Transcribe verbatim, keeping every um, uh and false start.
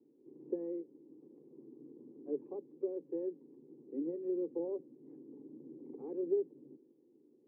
say, as Hotspur says in Henry the Fourth, out of this